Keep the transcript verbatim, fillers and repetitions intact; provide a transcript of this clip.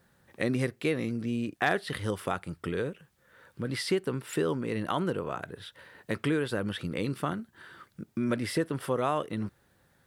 En die herkenning die uit zich heel vaak in kleur, maar die zit hem veel meer in andere waarden. En kleur is daar misschien één van, maar die zit hem vooral in